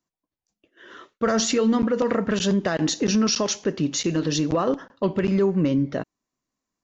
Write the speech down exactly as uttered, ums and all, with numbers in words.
Però si el nombre dels representants és no sols petit sinó desigual, el perill augmenta.